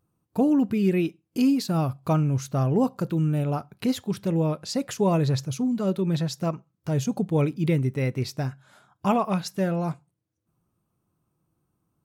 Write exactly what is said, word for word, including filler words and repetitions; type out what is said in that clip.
Koulupiiri ei saa kannustaa luokkatunneilla keskustelua seksuaalisesta suuntautumisesta tai sukupuoli-identiteetistä ala-asteella.